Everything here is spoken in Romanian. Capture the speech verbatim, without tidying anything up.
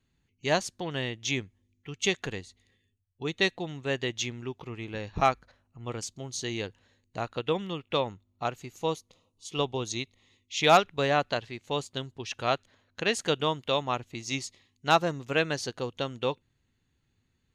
Ia spune, Jim, tu ce crezi? Uite cum vede Jim lucrurile, Huck, îmi răspunse el. Dacă domnul Tom ar fi fost slobozit și alt băiat ar fi fost împușcat, crezi că domn Tom ar fi zis, n-avem vreme să căutăm doc?